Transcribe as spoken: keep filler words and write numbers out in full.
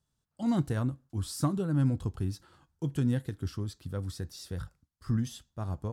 en interne, au sein de la même entreprise, obtenir quelque chose qui va vous satisfaire plus par rapport